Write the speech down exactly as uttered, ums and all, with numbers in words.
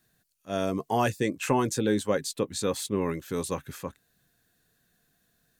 Um, I think trying to lose weight to stop yourself snoring feels like a fuck.